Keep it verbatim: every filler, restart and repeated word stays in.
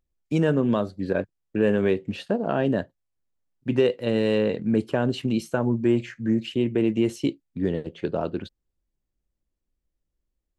İnanılmaz güzel renove etmişler. Aynen. Bir de e, mekanı şimdi İstanbul Büyük, Büyükşehir Belediyesi yönetiyor daha doğrusu.